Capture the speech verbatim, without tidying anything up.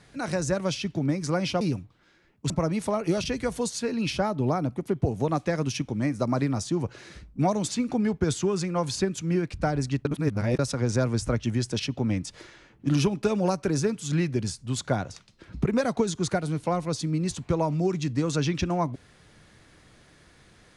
Na reserva Chico Mendes, lá em Chapéu. Para mim, falaram, eu achei que eu fosse ser linchado lá, né? Porque eu falei, pô, vou na terra do Chico Mendes, da Marina Silva. Moram cinco mil pessoas em novecentos mil hectares de terra. Essa reserva extrativista Chico Mendes. E juntamos lá trezentos líderes dos caras. Primeira coisa que os caras me falaram, falaram assim, ministro, pelo amor de Deus, a gente não aguenta.